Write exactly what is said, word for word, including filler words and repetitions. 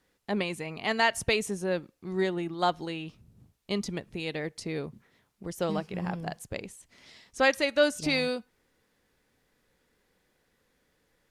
amazing. And that space is a really lovely, intimate theater too. We're so lucky mm-hmm. to have that space. So I'd say those yeah. two.